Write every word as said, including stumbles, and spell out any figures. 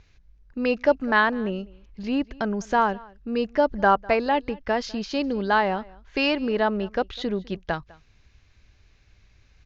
Make-up man ਨੇ ਰੀਤ ਅਨੁਸਾਰ ਮੇਕ-ਅੱਪ ਦਾ ਪਹਿਲਾ ਟਿੱਕਾ ਸ਼ੀਸ਼ੇ ਨੂੰ ਲਾਇਆ, ਫੇਰ ਮੇਰਾ ਮੇਕ-ਅੱਪ ਸ਼ੁਰੂ ਕੀਤਾ.